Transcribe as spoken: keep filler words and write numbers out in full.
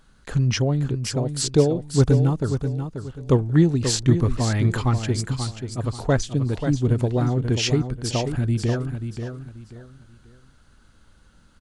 conjoined, conjoined itself still itself with, still another, with another, with another, the really the stupefying really consciousness, consciousness of a question, of a question that he would have allowed to shape itself had he dared.